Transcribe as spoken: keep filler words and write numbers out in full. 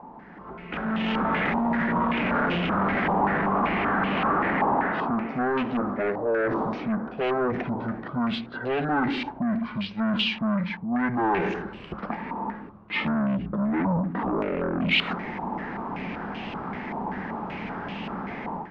Surprising behalf of your powerful because telescope is this week's winner. Two blue cars.